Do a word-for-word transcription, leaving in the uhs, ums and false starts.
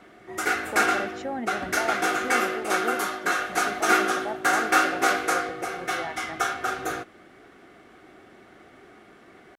Korporatsioonidel on tavaliselt suuri tugev võrgustik, mis ei paljasta tarka arutada ettevõtete puudujääke.